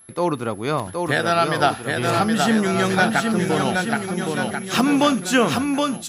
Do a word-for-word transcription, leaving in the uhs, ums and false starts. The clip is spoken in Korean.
떠오르더라고요. 떠오르더라고요. 대단합니다. 대단합니다. 삼십육 년간 같은 번호. 한 번쯤 한 번쯤